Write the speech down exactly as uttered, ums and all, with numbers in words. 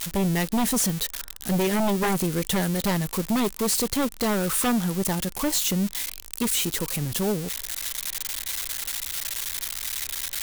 been magnificent, and the only worthy return that Anna could make was to take Darrow from her without a question, if she took him at all.